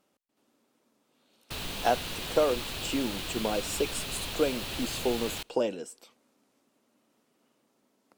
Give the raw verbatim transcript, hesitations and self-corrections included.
Add the current tune to my six string Peacefulness playlist.